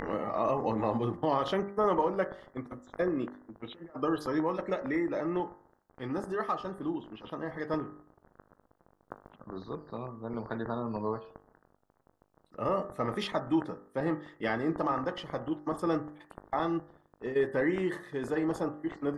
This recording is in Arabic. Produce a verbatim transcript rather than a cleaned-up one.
اه ما ما هو عشان كده انا بقول لك انت بتسالني انت بتشجع الدوري السعودي، بقول لك لا. ليه؟ لانه الناس دي رايحه عشان فلوس، مش عشان اي حاجه تانية. بالظبط، اه ده اللي مخلي فعلا الموضوع وحش. اه فمفيش حدوته، فاهم يعني؟ انت ما عندكش حدوته مثلا تحكي عن آه، تاريخ زي مثلا تاريخ نادي